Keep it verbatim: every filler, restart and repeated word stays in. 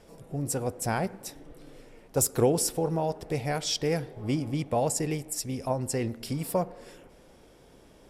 unserer Zeit. Das Grossformat beherrscht er, wie, wie Baselitz, wie Anselm Kiefer.